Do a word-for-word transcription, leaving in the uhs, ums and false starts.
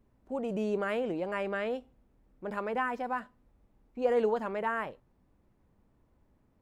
พูดดีๆไหมหรือยังไงไหมมันทำไม่ได้ใช่ปะพี่จะได้รู้ว่าทำไม่ได้